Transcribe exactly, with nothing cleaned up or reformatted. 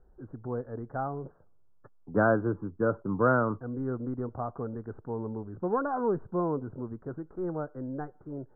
It's your boy Eddie Collins. Guys, this is Justin Brown. And me, your medium popcorn nigga, spoiling movies. But we're not really spoiling this movie because it came out in nineteen